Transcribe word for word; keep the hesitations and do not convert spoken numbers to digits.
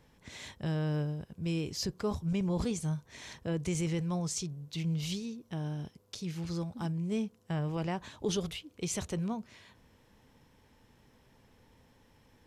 Euh, mais ce corps mémorise hein, euh, des événements aussi d'une vie euh, qui vous ont amené euh, voilà, aujourd'hui et certainement